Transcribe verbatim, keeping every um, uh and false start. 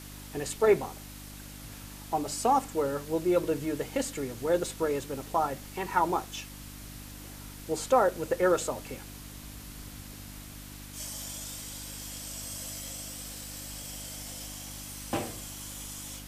and a spray bottle. On the software, we'll be able to view the history of where the spray has been applied and how much. We'll start with the aerosol can.